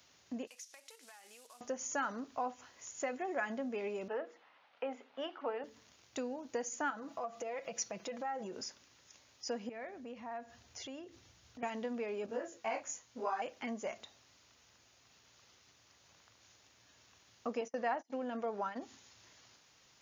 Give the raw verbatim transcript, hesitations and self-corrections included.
the expected value of the sum of several random variables is equal to the sum of their expected values. So here we have three random variables x, y and z. Okay, so that's rule number one.